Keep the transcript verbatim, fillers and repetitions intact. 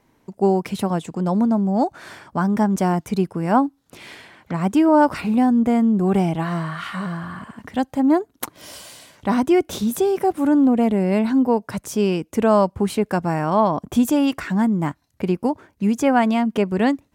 고 계셔가지고 너무너무 왕감자 드리고요. 라디오와 관련된 노래라. 하, 그렇다면 라디오 디제이가 부른 노래를 한 곡 같이 들어보실까 봐요. 디제이 강한나 그리고 유재환이 함께 부른